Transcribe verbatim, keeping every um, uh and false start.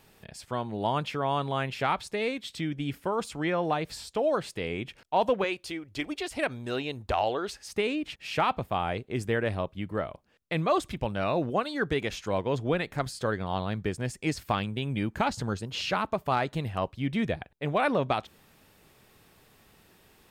Yes, from launch your online shop stage to the first real-life store stage, all the way to did we just hit a million dollars stage? Shopify is there to help you grow. And most people know one of your biggest struggles when it comes to starting an online business is finding new customers, and Shopify can help you do that. And what I love about